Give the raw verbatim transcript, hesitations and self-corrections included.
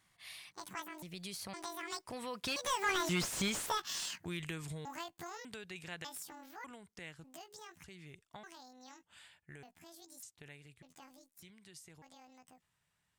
Les trois individus sont désormais convoqués devant la justice où ils devront répondre de dégradation volontaire de biens privés en réunion, le préjudice de l'agriculteur victime de ces rodéos de moto.